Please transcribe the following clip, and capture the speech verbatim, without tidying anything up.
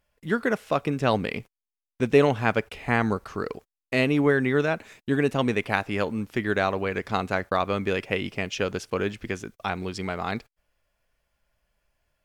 You're going to fucking tell me that they don't have a camera crew anywhere near that? You're going to tell me that Kathy Hilton figured out a way to contact Bravo and be like, hey, you can't show this footage because it, I'm losing my mind?